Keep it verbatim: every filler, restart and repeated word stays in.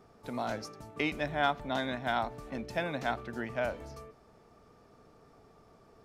optimized eight and a half, nine and a half, and ten and a half degree heads.